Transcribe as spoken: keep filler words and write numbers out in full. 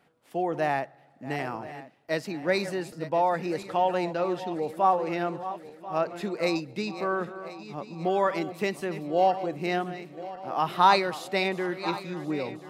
for that now. As he raises the bar, he is calling those who will follow him uh, to a deeper, uh, more intensive walk with him, a higher standard, if you will.